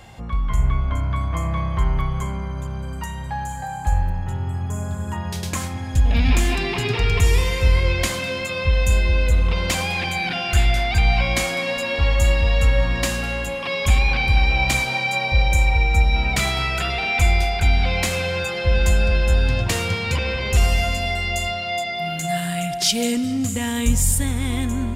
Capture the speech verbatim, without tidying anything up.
Trên đài sen